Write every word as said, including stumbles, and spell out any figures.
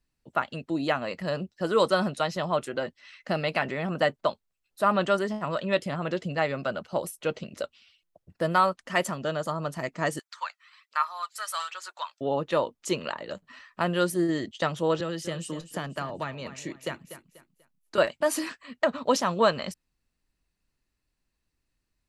反应不一样而已。可能可是如果真的很专心的话，我觉得可能没感觉，因为他们在动，所以他们就是想说音乐停了，他们就停在原本的 pose 就停着，等到开场灯的时候他们才开始退，然后这时候就是广播就进来了，他们就是讲说就是先疏散到外面去这样子。对，但是我想问欸，